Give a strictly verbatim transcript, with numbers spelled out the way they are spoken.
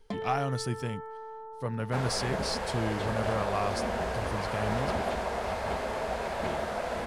I honestly think from November sixth to whenever our last conference game is,